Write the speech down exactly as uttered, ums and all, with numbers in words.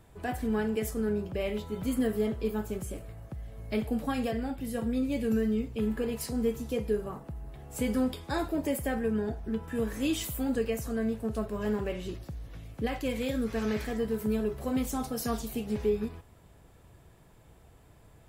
patrimoine gastronomique belge des dix-neuvième et vingtième siècles. Elle comprend également plusieurs milliers de menus et une collection d'étiquettes de vin. C'est donc incontestablement le plus riche fonds de gastronomie contemporaine en Belgique. L'acquérir nous permettrait de devenir le premier centre scientifique du pays